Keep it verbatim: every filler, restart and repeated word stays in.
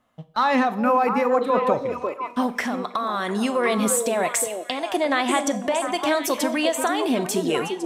I have no idea what you're talking about. Oh, come on. You were in hysterics. Anakin and I had to beg the council to reassign him to you.